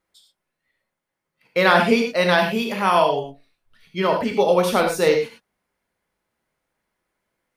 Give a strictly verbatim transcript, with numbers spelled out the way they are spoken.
And I hate and I hate how, you know, people always try to say,